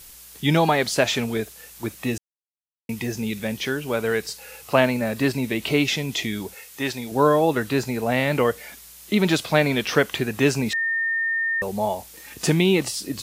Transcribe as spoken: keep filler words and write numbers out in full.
You know my obsession with, with Disney, Disney adventures, whether it's planning a Disney vacation to Disney World or Disneyland, or even just planning a trip to the Disney Mall. To me, it's it's